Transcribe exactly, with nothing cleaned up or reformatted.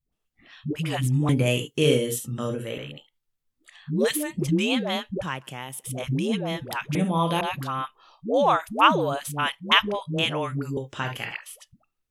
Because Monday is motivating. Listen to B M M podcasts at b m m dot dream wall dot com or follow us on Apple and or Google Podcasts.